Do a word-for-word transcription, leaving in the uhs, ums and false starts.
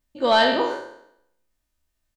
¿Digo algo?